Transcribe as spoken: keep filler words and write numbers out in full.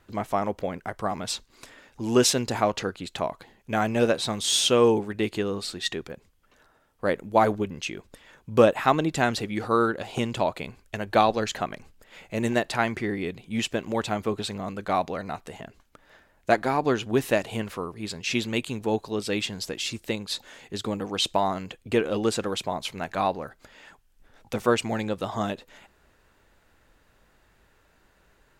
My final point, I promise. Listen to how turkeys talk. Now, I know that sounds so ridiculously stupid, right? Why wouldn't you? But how many times have you heard a hen talking and a gobbler's coming, and in that time period, you spent more time focusing on the gobbler, not the hen? That gobbler's with that hen for a reason. She's making vocalizations that she thinks is going to respond, get elicit a response from that gobbler. The first morning of the hunt,